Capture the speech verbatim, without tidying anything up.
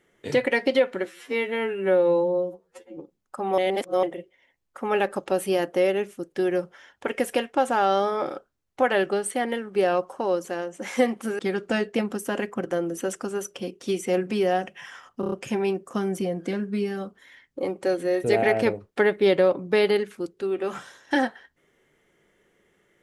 Yo creo que yo prefiero lo como en el nombre, como la capacidad de ver el futuro, porque es que el pasado por algo se han olvidado cosas, entonces quiero todo el tiempo estar recordando esas cosas que quise olvidar o que mi inconsciente olvidó. Entonces yo creo que Claro. prefiero ver el futuro.